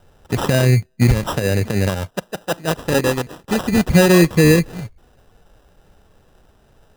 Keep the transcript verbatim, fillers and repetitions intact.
To say you don't say anything at all. Not saying anything. Just to be counter to